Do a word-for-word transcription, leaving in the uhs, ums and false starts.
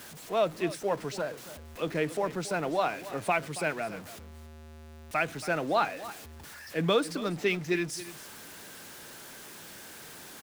Well, it's four percent. Okay, four percent of what? Or five percent rather. five percent of what? And most of them think that it's